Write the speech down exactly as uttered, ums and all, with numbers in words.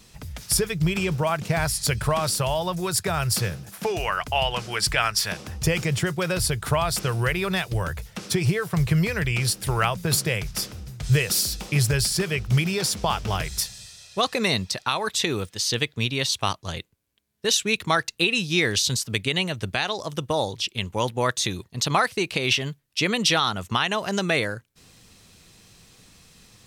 Civic Media broadcasts across all of Wisconsin for all of Wisconsin. Take a trip with us across the radio network to hear from communities throughout the state. This is the Civic Media Spotlight. Welcome in to Hour two of the Civic Media Spotlight. This week marked eighty years since the beginning of the Battle of the Bulge in World War Two. And to mark the occasion, Jim and John of Mino and the Mayor